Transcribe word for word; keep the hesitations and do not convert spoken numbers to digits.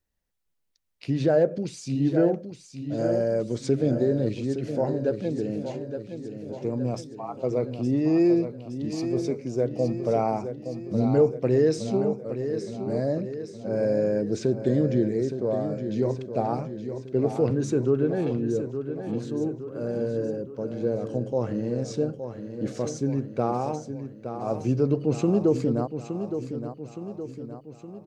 que já é possível, já é possível é, você vender é, energia você de forma independente. De forma independente. Eu tenho minhas placas aqui, aqui e se você quiser comprar, quiser comprar no meu preço, no meu preço né, preço, é, você tem o direito a, de optar pelo fornecedor de energia. Isso é, pode gerar concorrência e facilitar a vida do consumidor final. Consumidor final, consumidor final, consumidor.